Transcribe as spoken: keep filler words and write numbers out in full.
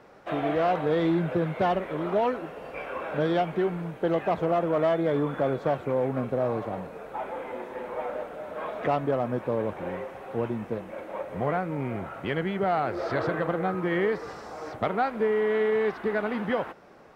Posibilidad de intentar el gol mediante un pelotazo largo al área y un cabezazo o una entrada de llano. Cambia la metodología o el intento. Morán viene Vivas, se acerca Fernández. Fernández que gana limpio.